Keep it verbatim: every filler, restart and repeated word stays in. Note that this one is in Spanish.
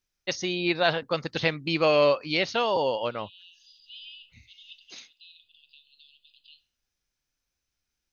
¿Es ir a conciertos en vivo y eso o, o no?